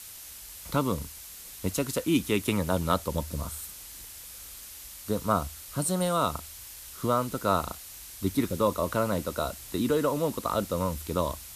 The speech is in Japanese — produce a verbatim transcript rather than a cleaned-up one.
多分めちゃくちゃいい経験になるなと思ってます。で、まあ初めは不安とかできるかどうかわからないとかっていろいろ思うことあると思うんですけど、